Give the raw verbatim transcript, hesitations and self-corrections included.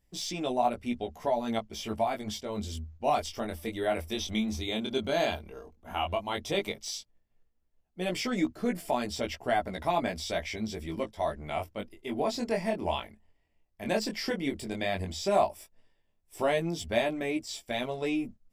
I've seen a lot of people crawling up the surviving Stones' butts trying to figure out if this means the end of the band, or how about my tickets? I mean, I'm sure you could find such crap in the comments sections if you looked hard enough, but it wasn't the headline. And that's a tribute to the man himself. Friends, bandmates, family,